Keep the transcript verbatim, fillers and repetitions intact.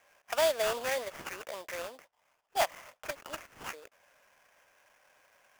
Have I lain here in the street and dreamed? Yes, 'tis East Street.